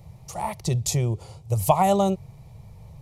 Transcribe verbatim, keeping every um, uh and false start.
attracted to the violence.